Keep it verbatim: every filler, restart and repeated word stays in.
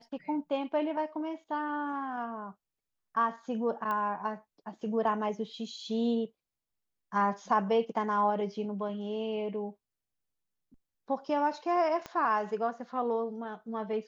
que com o tempo ele vai começar a, segu- a, a, a segurar mais o xixi, a saber que tá na hora de ir no banheiro. Porque eu acho que é, é fase, igual você falou uma, uma vez